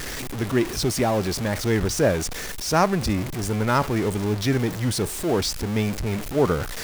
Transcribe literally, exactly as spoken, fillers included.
the great sociologist Max Weber says, sovereignty is the monopoly over the legitimate use of force to maintain order.